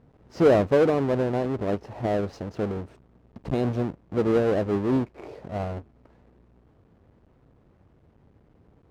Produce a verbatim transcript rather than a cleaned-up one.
So yeah, vote on whether or not you'd like to have some sort of tangent video every week. Uh,